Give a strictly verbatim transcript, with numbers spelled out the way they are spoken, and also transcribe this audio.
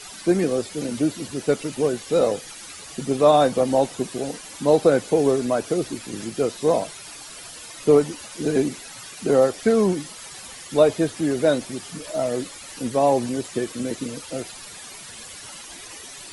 stimulus that induces the tetraploid cell to divide by multiple multipolar mitosis, as we just saw. So it, they, there are two life history events which are involved in this case in making us